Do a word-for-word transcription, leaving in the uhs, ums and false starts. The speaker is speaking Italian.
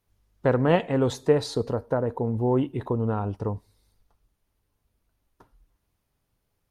Per me è lo stesso trattare con voi e con un altro.